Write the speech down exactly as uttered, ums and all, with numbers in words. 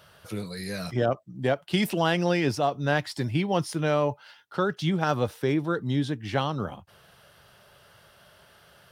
Definitely, yeah. Yep, yep. Keith Langley is up next, and he wants to know, Kurt, do you have a favorite music genre?